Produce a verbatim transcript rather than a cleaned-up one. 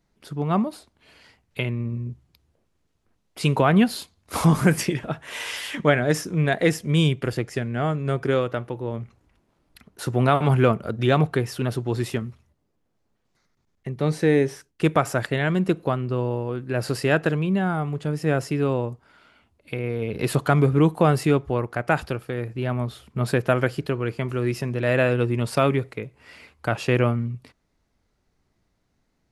supongamos, en cinco años. Vamos a decir, bueno, es una, es mi proyección, ¿no? No creo tampoco, supongámoslo, digamos que es una suposición. Entonces, ¿qué pasa? Generalmente cuando la sociedad termina, muchas veces ha sido, eh, esos cambios bruscos han sido por catástrofes, digamos, no sé, está el registro, por ejemplo, dicen de la era de los dinosaurios que cayeron.